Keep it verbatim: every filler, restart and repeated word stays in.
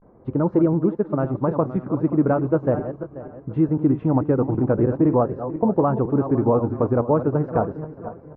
de que não seria um dos personagens mais pacíficos e equilibrados da série. Dizem que ele tinha uma queda por brincadeiras perigosas, como pular de alturas perigosas e fazer apostas arriscadas.